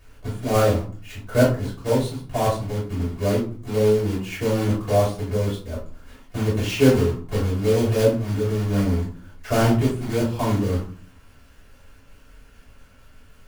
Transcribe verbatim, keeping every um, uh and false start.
Fly up. She crept as close as possible to the bright glow which shone across the doorstep, and with a shiver put her little head under the rain, trying to forget hunger